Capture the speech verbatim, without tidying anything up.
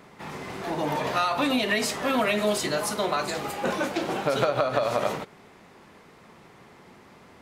不啊，不用人不用人工洗的，自动拔掉。